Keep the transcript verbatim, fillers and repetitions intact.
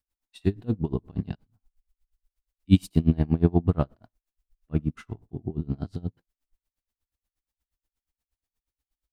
Все и так было понятно. Истинная моего брата, погибшего полгода назад,